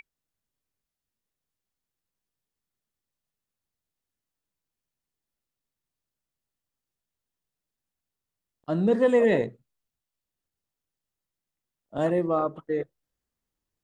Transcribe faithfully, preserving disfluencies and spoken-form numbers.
अंदर चले गए? अरे बाप रे।